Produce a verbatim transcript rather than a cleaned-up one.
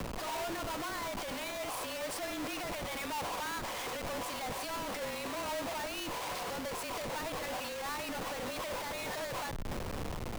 todos nos vamos a detener si eso indica que tenemos paz, reconciliación, que vivimos en un país donde existe paz y tranquilidad y nos permite estar en estos espacios.